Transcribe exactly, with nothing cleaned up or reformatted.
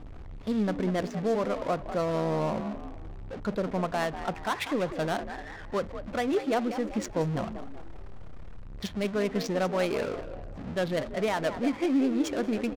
или, например, сбор, от, который помогает откашливаться, да, вот, про них я бы все-таки вспомнила. Потому что в моей голове, кажется, дорогой даже рядом не несет никаких